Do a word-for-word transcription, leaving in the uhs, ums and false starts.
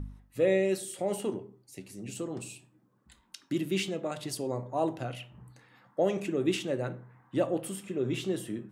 Ve son soru, sekizinci sorumuz. Bir vişne bahçesi olan Alper on kilo vişneden ya otuz kilo vişne suyu